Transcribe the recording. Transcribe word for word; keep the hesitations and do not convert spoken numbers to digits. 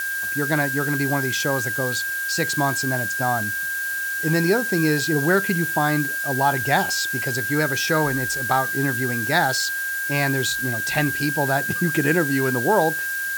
You're gonna you're gonna be one of these shows that goes six months and then it's done. And then the other thing is, you know, where could you find a lot of guests? Because if you have a show and it's about interviewing guests, and there's, you know, ten people that you could interview in the world,